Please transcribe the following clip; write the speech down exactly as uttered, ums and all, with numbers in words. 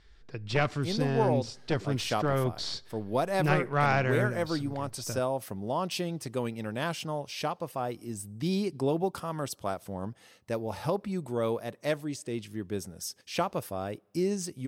the Jeffersons, in the world, different like strokes, for whatever, Knight Rider, wherever you want to stuff. sell, from launching to going international, Shopify is the global commerce platform that will help you grow at every stage of your business. Shopify is